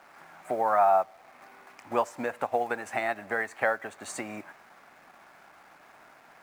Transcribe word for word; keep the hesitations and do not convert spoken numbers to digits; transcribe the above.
for uh, Will Smith to hold in his hand and various characters to see